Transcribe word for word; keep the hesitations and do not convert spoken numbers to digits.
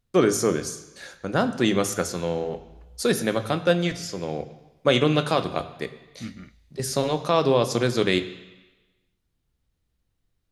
そうです、そうです。まあ、なんと言いますか、その、そうですね、まあ、簡単に言うと、その、まあ、いろんなカードがあって、うんうん。で、そのカードはそれぞれ